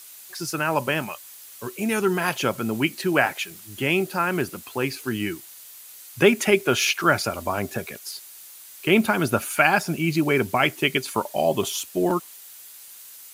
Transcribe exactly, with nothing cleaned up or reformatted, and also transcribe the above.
Texas and Alabama, or any other matchup in the week two action, Game Time is the place for you. They take the stress out of buying tickets. Game Time is the fast and easy way to buy tickets for all the sport,